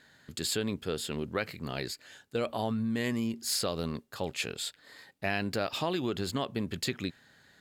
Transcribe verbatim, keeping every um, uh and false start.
A discerning person would recognize there are many Southern cultures. And uh, Hollywood has not been particularly